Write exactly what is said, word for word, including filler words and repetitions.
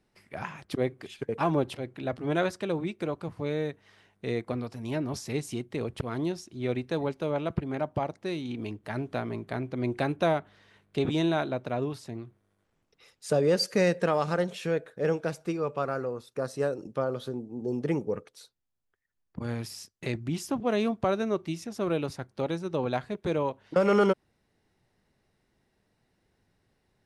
Ah, Shrek, Shrek. amo Shrek. La primera vez que lo vi creo que fue eh, cuando tenía, no sé, siete, ocho años y ahorita he vuelto a ver la primera parte y me encanta, me encanta, me encanta qué bien la, la traducen. ¿Sabías que trabajar en Shrek era un castigo para los que hacían, para los en, en DreamWorks? Pues he visto por ahí un par de noticias sobre los actores de doblaje, pero No, no, no, no.